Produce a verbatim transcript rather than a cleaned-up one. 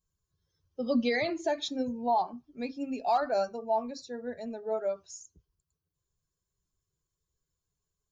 The Bulgarian section is long, making the Arda the longest river in the Rhodopes.